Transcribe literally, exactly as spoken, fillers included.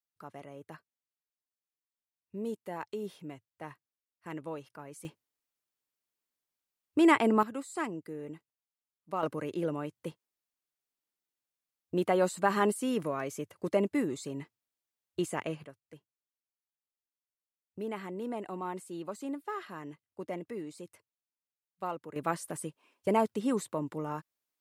kavereita. Mitä ihmettä, hän voihkaisi. Minä en mahdu sänkyyn, Valpuri ilmoitti. Mitä jos vähän siivoaisit, kuten pyysin, isä ehdotti. Minähän nimenomaan siivosin vähän, kuten pyysit, Valpuri vastasi ja näytti hiuspompulaa,